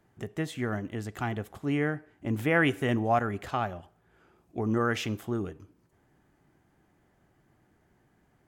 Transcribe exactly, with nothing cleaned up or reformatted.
that this urine is a kind of clear and very thin watery chyle, or nourishing fluid.